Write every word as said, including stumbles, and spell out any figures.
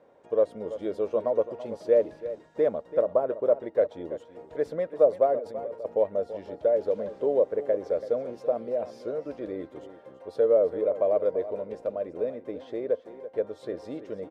Próximos dias, o Jornal da C U T insere. Tema: trabalho por aplicativos. Crescimento das vagas em plataformas digitais aumentou a precarização e está ameaçando direitos. Você vai ouvir a palavra da economista Marilane Teixeira, que é do CESIT,